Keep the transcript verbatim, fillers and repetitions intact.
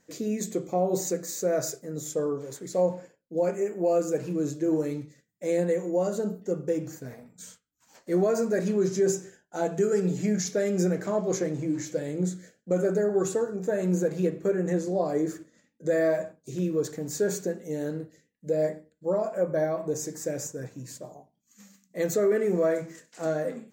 keys to Paul's success in service. We saw what it was that he was doing, and it wasn't the big things. It wasn't that he was just uh, doing huge things and accomplishing huge things, but that there were certain things that he had put in his life that he was consistent in that brought about the success that he saw. And so anyway, uh,